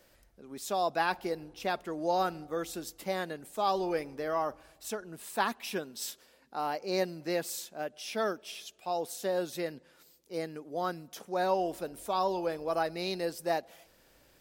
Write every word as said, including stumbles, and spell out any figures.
As we saw back in chapter one, verses ten and following, there are certain factions uh, in this uh, church. Paul says in, in one twelve and following, what I mean is that